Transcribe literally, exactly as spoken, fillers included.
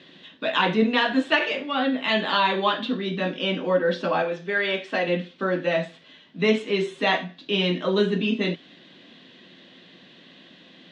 But I didn't have the second one, and I want to read them in order, so I was very excited for this. This is set in Elizabethan.